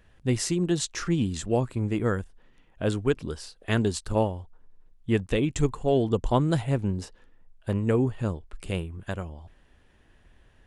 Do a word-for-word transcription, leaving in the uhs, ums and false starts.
They seemed as trees walking the earth, as witless and as tall, yet they took hold upon the heavens, and no help came at all.